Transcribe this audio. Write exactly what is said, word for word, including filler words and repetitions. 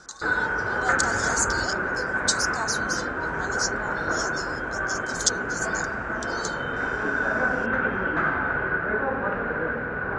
Ratajkowski, en muchos casos, permaneció en un medio independiente franquista.